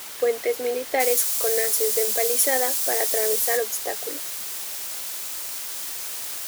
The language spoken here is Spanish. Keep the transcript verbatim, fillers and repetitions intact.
puentes militares con haces de empalizada para atravesar obstáculos.